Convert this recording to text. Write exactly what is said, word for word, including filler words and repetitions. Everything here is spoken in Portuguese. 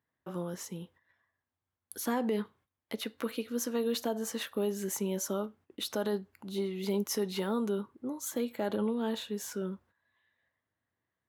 assim. Sabe? É tipo, por que que você vai gostar dessas coisas, assim? É só história de gente se odiando? Não sei, cara, eu não acho isso...